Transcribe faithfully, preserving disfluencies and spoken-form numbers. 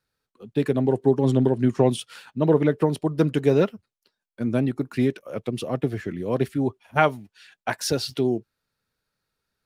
take a number of protons, number of neutrons, number of electrons, put them together, and then you could create atoms artificially. Or if you have access to